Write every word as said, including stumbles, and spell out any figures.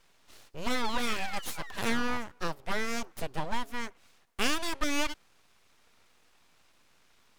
No way, it's the power of God to deliver anybody.